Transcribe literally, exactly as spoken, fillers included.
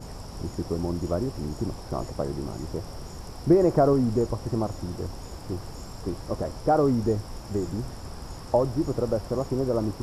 Questi coi mondi varietinti, ma c'è un altro paio di maniche. Bene, caro Ide, posso chiamarti Ide? Sì, sì, ok. Caro Ide, vedi? Oggi potrebbe essere la fine dell'amicizia.